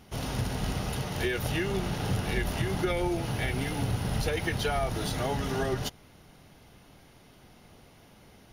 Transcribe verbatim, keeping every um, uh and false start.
if you if you go and you take a job as an over-the-road